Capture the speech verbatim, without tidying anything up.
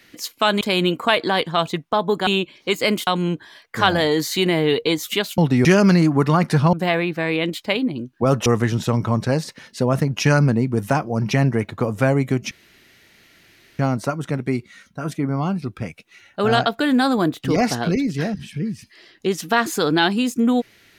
It's fun, entertaining, quite light-hearted, bubblegummy. It's entertaining colours, yeah. you know, it's just... Germany would like to hold... Very, very entertaining. Well, Eurovision Song Contest. So I think Germany, with that one, Jendrik, have got a very good chance. That was going to be that was going to be my little pick. Oh, well, uh, I've got another one to talk yes, about. Yes, please, yeah, please. It's Vasil. Now, he's Norway.